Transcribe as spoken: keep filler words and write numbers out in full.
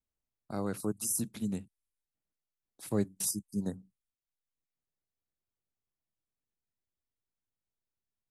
Ah ouais, faut être discipliné. Faut être discipliné.